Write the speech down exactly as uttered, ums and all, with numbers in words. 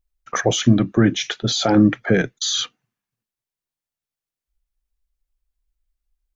crossing the bridge to the sand pits.